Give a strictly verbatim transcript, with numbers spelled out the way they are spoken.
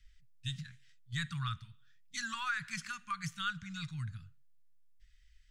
ٹھیک ہے, یہ توڑا. تو یہ لا ہے کس کا؟ پاکستان پینل کوڈ کا.